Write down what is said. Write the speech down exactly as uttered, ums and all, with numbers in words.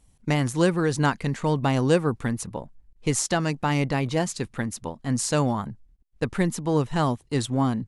Man's liver is not controlled by a liver principle, his stomach by a digestive principle, and so on. The principle of health is one.